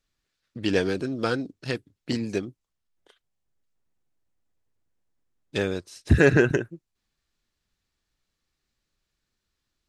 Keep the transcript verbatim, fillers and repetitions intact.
Bilemedin. Ben hep bildim. Evet.